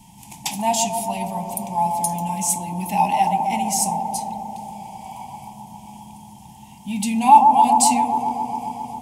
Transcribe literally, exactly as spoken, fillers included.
And that should flavor up the broth very nicely without adding any salt. You do not want to